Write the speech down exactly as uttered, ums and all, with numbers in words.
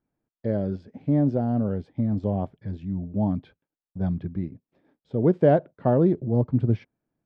as hands-on or as hands-off as you want them to be. So with that, Carly, welcome to the show.